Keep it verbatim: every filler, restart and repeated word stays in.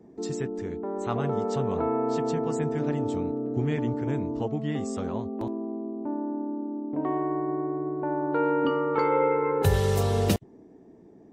칠 세트 사만 이천 원 십칠 퍼센트 할인 중. 구매 링크는 더보기에 있어요.